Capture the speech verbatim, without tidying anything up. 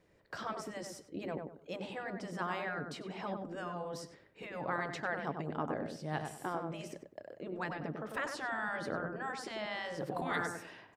comes this, you know, inherent desire to help those who are in turn helping others. Yes. Um, these, whether they're professors or nurses, of or course.